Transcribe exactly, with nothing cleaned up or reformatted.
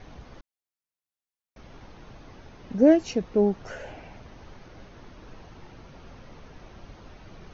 Гача толк.